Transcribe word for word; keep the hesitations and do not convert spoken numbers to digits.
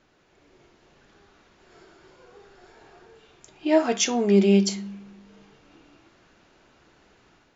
я хочу умереть